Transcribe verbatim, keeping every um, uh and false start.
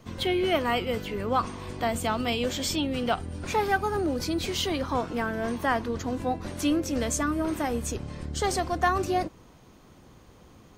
却越来越绝望。但小美又是幸运的，帅小哥的母亲去世以后，两人再度重逢，紧紧地相拥在一起。帅小哥当天